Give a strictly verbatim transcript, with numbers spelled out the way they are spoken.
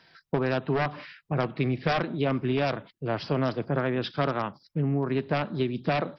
Oberatúa para optimizar y ampliar las zonas de carga y descarga en Murrieta y evitar